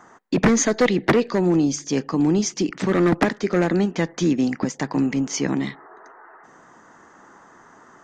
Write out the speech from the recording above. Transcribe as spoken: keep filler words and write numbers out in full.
I pensatori pre-comunisti e comunisti furono particolarmente attivi in questa convinzione.